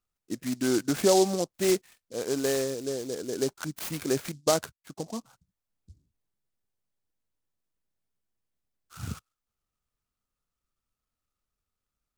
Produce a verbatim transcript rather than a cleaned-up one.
et puis de, de faire remonter euh, les, les, les, les critiques, les feedbacks, tu comprends?